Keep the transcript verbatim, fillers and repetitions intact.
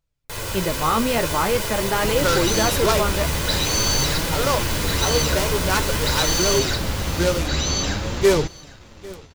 இந்த மாமியார் வாயை திறந்தாலே போய் தான் சொல்லுவாங்க. I don't know. I look back with Doctor I really, really do.